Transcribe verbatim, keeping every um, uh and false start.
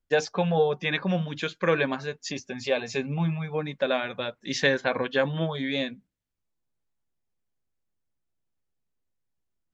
Ya es como, tiene como muchos problemas existenciales. Es muy, muy bonita, la verdad, y se desarrolla muy bien.